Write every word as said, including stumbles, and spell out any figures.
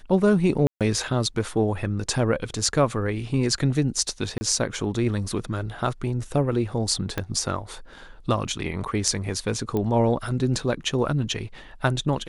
Although he always has before him the terror of discovery, he is convinced that his sexual dealings with men have been thoroughly wholesome to himself, largely increasing his physical, moral, and intellectual energy, and not